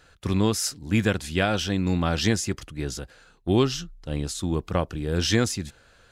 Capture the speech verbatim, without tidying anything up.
Tornou-se líder de viagem numa agência portuguesa. Hoje tem a sua própria agência de